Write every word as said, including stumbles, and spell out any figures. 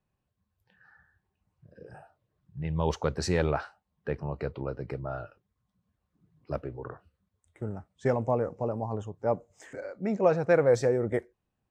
niin mä uskon, että siellä teknologia tulee tekemään läpimurron. Kyllä, siellä on paljon, paljon mahdollisuutta. Ja minkälaisia terveisiä, Jyrki,